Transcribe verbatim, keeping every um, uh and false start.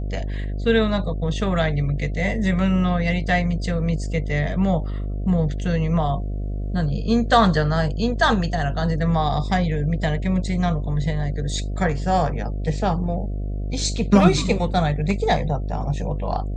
って、それをなんかこう将来に向けて自分のやりたい道を見つけて、もう、もう普通にまあ、何インターンじゃない、インターンみたいな感じでまあ入るみたいな気持ちになるのかもしれないけど、しっかりさ、やってさ、もう、意識、プまあ、ロ意識持たないとできないよ。だってあの仕事は。